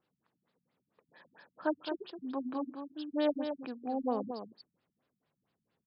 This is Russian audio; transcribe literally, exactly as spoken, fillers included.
Хочу, чтобы был женский голос.